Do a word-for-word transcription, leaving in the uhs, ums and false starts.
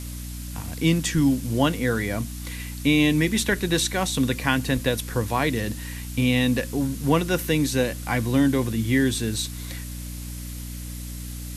uh, into one area and maybe start to discuss some of the content that's provided. And one of the things that I've learned over the years is